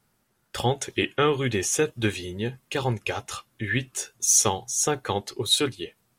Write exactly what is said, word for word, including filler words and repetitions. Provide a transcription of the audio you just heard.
trente et un rue des Sept de Vignes, quarante-quatre, huit cent cinquante au Cellier